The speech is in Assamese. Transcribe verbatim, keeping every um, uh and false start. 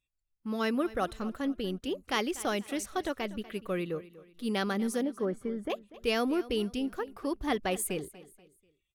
মই মোৰ প্ৰথমখন পেইণ্টিং কালি ছয়ত্ৰিছ শ টকাত বিক্ৰী কৰিলোঁ। কিনা মানুহজনে কৈছিল যে তেওঁ মোৰ পেইণ্টিংখন খুব ভাল পাইছিল।